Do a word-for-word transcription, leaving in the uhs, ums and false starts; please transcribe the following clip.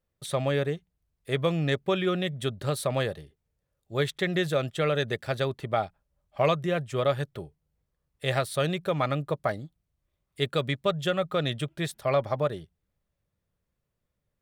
ସମୟରେ ଏବଂ ନେପୋଲିଓନିକ୍ ଯୁଦ୍ଧ ସମୟରେ ୱେଷ୍ଟଇଣ୍ଡିଜ୍ ଅଞ୍ଚଳରେ ଦେଖାଯାଉଥିବା ହଳଦିଆ ଜ୍ୱର ହେତୁ ଏହା ସୈନିକମାନଙ୍କ ପାଇଁ ଏକ ବିପଜ୍ଜନକ ନିଯୁକ୍ତି ସ୍ଥଳ ଭାବରେ